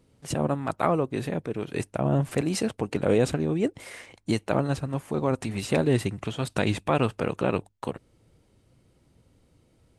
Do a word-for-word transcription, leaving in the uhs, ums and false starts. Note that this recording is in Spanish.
se habrán matado o lo que sea, pero estaban felices porque le había salido bien y estaban lanzando fuegos artificiales e incluso hasta disparos, pero claro, con